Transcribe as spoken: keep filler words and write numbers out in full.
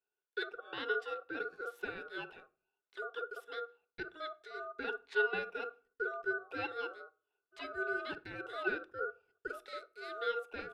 ایک مینیجر پر غصہ آ گیا تھا کیونکہ اس نے اپنی ٹیم پر چلنے پر ان کو گالیاں دی جب انہوں نے آدھی رات کو اس کے ای میلز کا